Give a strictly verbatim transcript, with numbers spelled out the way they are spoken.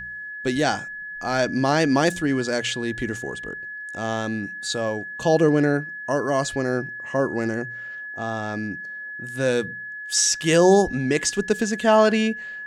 but yeah, I my my three was actually Peter Forsberg. Um, so Calder winner, Art Ross winner, Hart winner. Um, the skill mixed with the physicality